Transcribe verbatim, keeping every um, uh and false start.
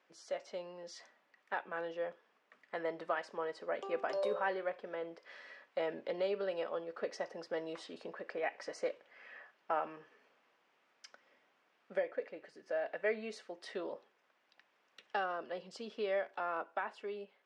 settings, app manager, and then device monitor right here. But I do highly recommend um, enabling it on your quick settings menu so you can quickly access it um, very quickly, because it's a, a very useful tool. Um, now you can see here uh, battery